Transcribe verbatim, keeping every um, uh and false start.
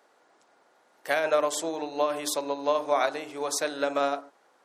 كان رسول الله صلى الله عليه وسلم